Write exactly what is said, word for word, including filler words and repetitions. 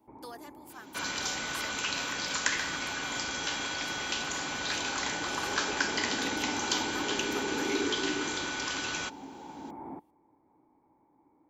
ตัวท่านผู้ฟังฟัง